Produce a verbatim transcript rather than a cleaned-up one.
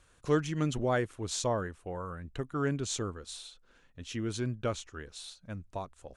Clergyman's wife was sorry for her and took her into service, and she was industrious and thoughtful.